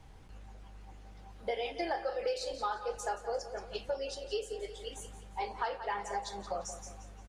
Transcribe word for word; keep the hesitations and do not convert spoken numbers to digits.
The rental accommodation market suffers from information asymmetries and high transaction costs.